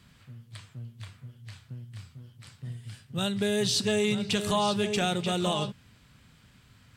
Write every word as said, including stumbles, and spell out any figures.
من به عشق این که خواب کربلا